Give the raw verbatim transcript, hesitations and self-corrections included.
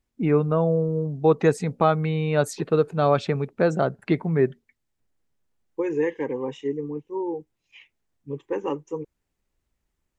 E eu não botei assim pra mim assistir toda a final. Eu achei muito pesado. Fiquei com medo. Pois é, cara, eu achei ele muito, muito pesado também.